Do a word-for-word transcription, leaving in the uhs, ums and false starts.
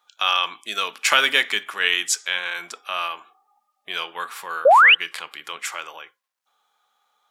um, you know, try to get good grades and, um, you know, work for, for a good company. Don't try to, like,